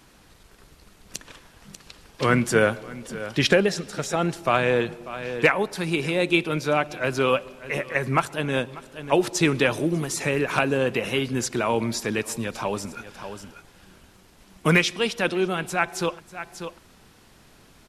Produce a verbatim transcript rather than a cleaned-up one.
Und äh, die Stelle ist interessant, weil der Autor hierher geht und sagt, also er, er macht eine Aufzählung der Ruhmeshalle der Helden des Glaubens der letzten Jahrtausende. Und er spricht darüber und sagt so,